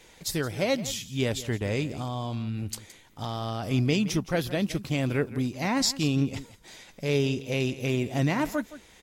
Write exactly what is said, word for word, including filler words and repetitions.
their heads yesterday. Um, uh, a major presidential candidate re-asking a, a, a an African